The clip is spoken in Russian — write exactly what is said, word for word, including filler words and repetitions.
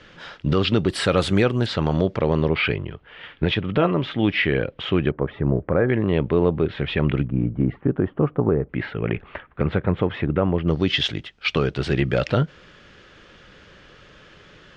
должны быть соразмерны самому правонарушению. Значит, в данном случае, судя по всему, правильнее было бы совсем другие действия, то есть то, что вы описывали. В конце концов, всегда можно вычислить, что это за ребята.